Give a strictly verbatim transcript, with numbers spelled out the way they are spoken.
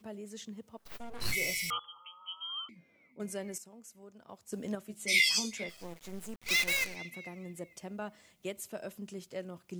nepalesischen Hip-Hop-Szene essen. Und seine Songs wurden auch zum inoffiziellen Soundtrack für Gen Z am vergangenen September. Jetzt veröffentlicht er noch